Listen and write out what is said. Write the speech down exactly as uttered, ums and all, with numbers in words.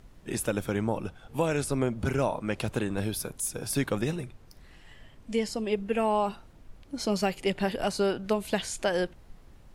istället för i moll. Vad är det som är bra med Katarinahusets psykavdelning? Det som är bra, som sagt, är pers- alltså de flesta i